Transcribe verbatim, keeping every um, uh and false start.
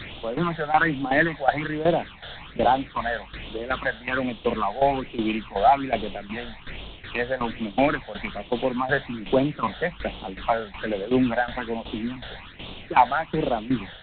Puedes mencionar a Ismael y Joaquín Rivera, gran sonero. De él aprendieron Héctor Lavoe, Chivirico Dávila, que también es de los mejores porque pasó por más de cincuenta orquestas, al cual se le debe un gran reconocimiento. Camacho Ramírez.